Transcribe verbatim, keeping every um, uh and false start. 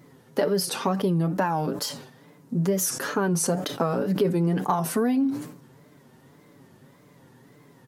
that was talking about this concept of giving an offering.